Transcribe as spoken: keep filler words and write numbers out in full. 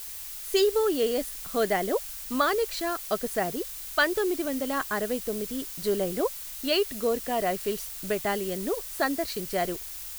COAS హోదాలో మానెక్షా ఒకసారి పంతొమ్మిది వందల అరవై తొమ్మిది జూలైలో ఎయిత్ గోర్ఖా రైఫిల్స్ బెటాలియన్ను సందర్శించారు.